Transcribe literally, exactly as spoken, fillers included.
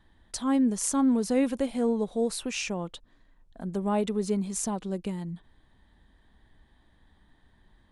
time the sun was over the hill the horse was shod, and the rider was in his saddle again.